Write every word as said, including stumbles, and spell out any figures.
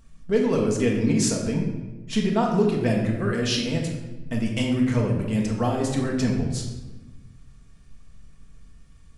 Bigelow is getting me something. She did not look at Vancouver as she answered, and the angry color began to rise to her temples.